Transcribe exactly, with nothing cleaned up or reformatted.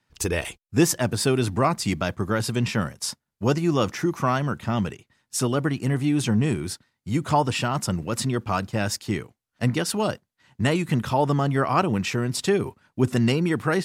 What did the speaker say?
today. This episode is brought to you by Progressive Insurance. Whether you love true crime or comedy, celebrity interviews or news, you call the shots on what's in your podcast queue. And guess what? Now you can call them on your auto insurance too with the Name Your Price